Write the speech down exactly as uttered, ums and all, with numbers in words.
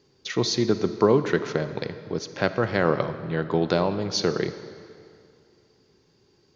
The ancestral seat of the Broderick family was Pepper Harrow, near Godalming, Surrey.